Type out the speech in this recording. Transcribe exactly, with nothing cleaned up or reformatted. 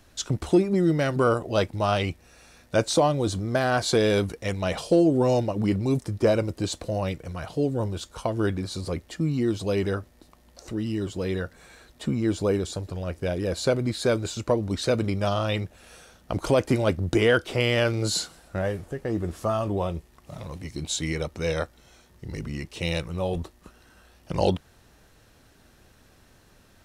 Just completely remember, like, my, that song was massive, and my whole room, we had moved to Dedham at this point, and my whole room is covered. This is like two years later, three years later, two years later, something like that. Yeah, seventy-seven, this is probably seventy-nine. I'm collecting like beer cans, right? I think I even found one. I don't know if you can see it up there. Maybe you can't. An old, an old